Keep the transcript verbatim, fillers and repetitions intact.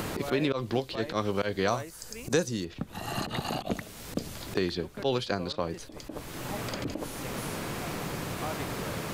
Ik weet niet welk blokje ik kan gebruiken, ja. Dit hier. Deze, polished andesite.